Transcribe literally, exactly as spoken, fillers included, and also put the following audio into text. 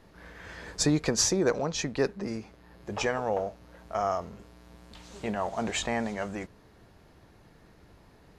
So you can see that once you get the, the general um, you know, understanding of the